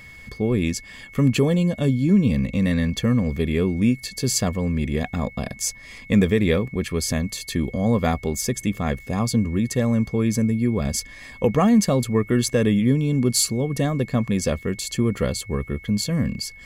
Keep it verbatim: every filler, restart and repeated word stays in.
employees from joining a union in an internal video leaked to several media outlets. In the video, which was sent to all of Apple's sixty-five thousand retail employees in the U S, O'Brien tells workers that a union would slow down the company's efforts to address worker concerns.